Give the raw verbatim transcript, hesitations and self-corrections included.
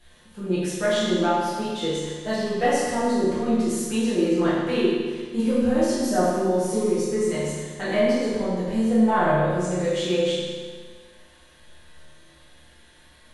From the expression in Ralph's features that he would best come to the point as speedily as might be, he composed himself for more serious business, and entered upon the pith and marrow of his negotiation.